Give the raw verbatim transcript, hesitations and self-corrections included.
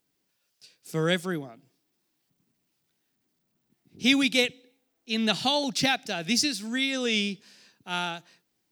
for everyone. Here we get in the whole chapter, this is really uh,